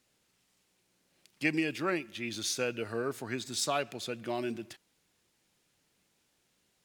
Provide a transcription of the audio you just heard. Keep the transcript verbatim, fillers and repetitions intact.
Give me a drink, Jesus said to her, for his disciples had gone into town.